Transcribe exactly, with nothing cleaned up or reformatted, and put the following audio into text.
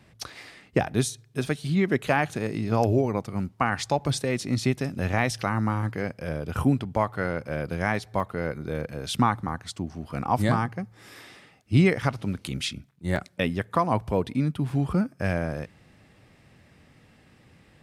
Ja, dus, dus wat je hier weer krijgt, je zal horen dat er een paar stappen steeds in zitten. De rijst klaarmaken, uh, de groenten bakken, uh, de rijst bakken, de uh, smaakmakers toevoegen en afmaken. Ja. Hier gaat het om de kimchi. Ja. Uh, je kan ook proteïne toevoegen. Uh,